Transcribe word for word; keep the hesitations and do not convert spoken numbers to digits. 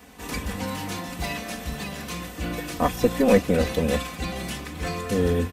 あ、そっちも駅になっとんね。へえ。